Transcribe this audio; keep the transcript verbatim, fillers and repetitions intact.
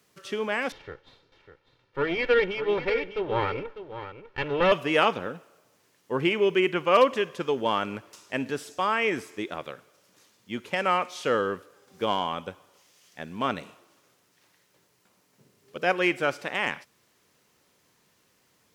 two masters. For either he will hate the one and love the other, or he will be devoted to the one and despise the other. You cannot serve God and money. But that leads us to ask,